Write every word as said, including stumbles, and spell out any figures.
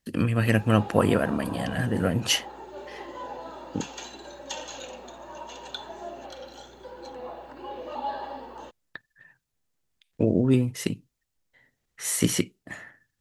Me imagino que me lo puedo llevar mañana de lunch. Uy, sí. Sí, sí.